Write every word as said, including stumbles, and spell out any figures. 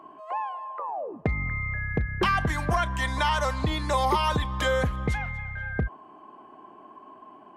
I've been working, I don't need no holiday.